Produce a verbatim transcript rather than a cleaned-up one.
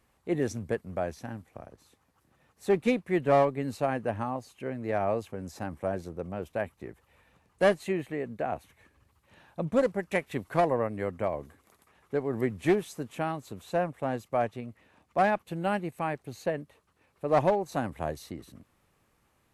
it isn't bitten by sandflies. So keep your dog inside the house during the hours when sandflies are the most active. That's usually at dusk. And put a protective collar on your dog that will reduce the chance of sandflies biting by up to ninety-five percent for the whole sandfly season.